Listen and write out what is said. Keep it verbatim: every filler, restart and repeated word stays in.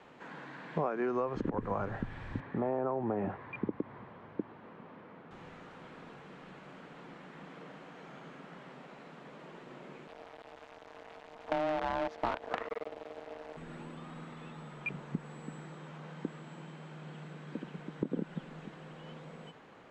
Well, I do love a sport glider. Man, oh man.